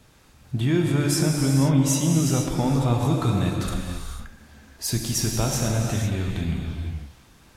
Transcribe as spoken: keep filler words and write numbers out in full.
Dieu veut simplement ici nous apprendre à reconnaître ce qui se passe à l'intérieur de nous.